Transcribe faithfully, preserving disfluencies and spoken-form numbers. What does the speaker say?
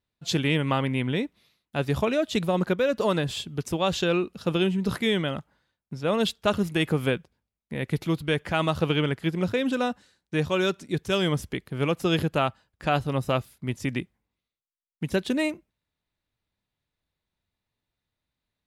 שלי, אם הם מאמינים לי, אז יכול להיות שהיא כבר מקבלת עונש בצורה של חברים שמתרחקים ממנה. זה עונש תכלס די כבד. כתלות בכמה חברים האלה קריטיים לחיים שלה, זה יכול להיות יותר ממספיק, ולא צריך את הכעס הנוסף מצידי. מצד שני,